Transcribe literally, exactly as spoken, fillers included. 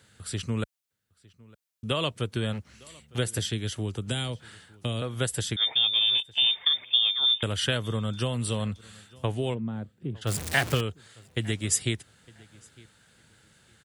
De alapvetően veszteséges volt a Dow, a veszteséges a Chevron, a Johnson, a Walmart és az Apple egy egész hét